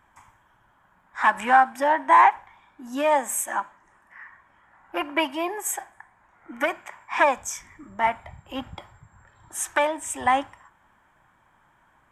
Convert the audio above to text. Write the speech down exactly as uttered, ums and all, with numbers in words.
Have you observed that? Yes, it begins with H, but it spells like